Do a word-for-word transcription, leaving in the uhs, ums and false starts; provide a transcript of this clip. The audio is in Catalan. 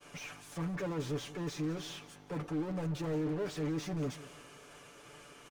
fan que les espècies, per poder menjar herba, segueixin les